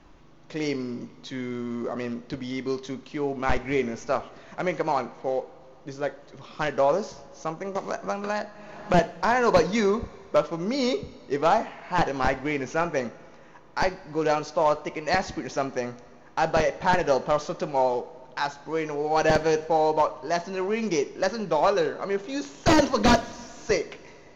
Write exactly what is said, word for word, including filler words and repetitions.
claim to, I mean, to be able to cure migraine and stuff. I mean, come on, for this is like one hundred dollars, something like that. But I don't know about you, but for me, if I had a migraine or something, I go down to the store, take an aspirin or something. I buy a Panadol, paracetamol, aspirin or whatever for about less than a ringgit, less than a dollar. I mean, a few cents for God's sake.